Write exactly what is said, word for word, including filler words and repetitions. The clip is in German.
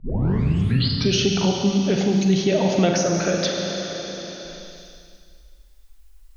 Mystische Gruppen öffentliche Aufmerksamkeit.